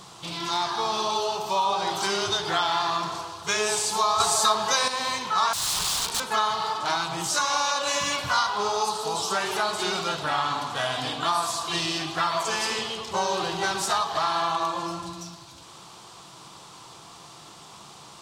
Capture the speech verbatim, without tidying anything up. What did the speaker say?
Apple falling to the ground. This was something I found. And he said if apples fall straight down to the ground, then it must be gravity pulling them southbound.